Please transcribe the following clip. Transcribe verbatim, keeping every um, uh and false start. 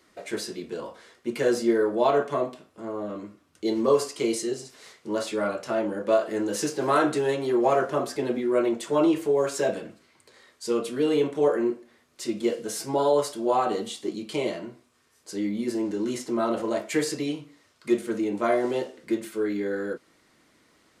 electricity bill, because your water pump, um, in most cases, unless you're on a timer, but in the system I'm doing, your water pump's going to be running twenty-four seven. So it's really important to get the smallest wattage that you can, so you're using the least amount of electricity. Good for the environment, good for your